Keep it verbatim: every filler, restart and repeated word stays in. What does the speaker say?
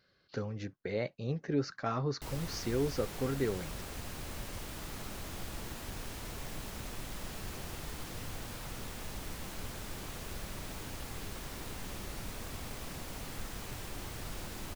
Tão de pé entre os carros com seus acordeões.